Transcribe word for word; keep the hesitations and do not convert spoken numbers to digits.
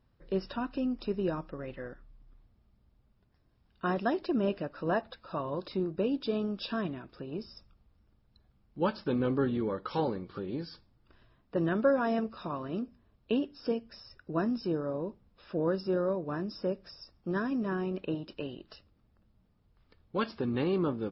is talking to the operator. I'd like to make a collect call to Beijing, China, please. What's the number you are calling, please? The number I am calling, eight six one zero, four zero one six, nine nine eight eight. What's the name of the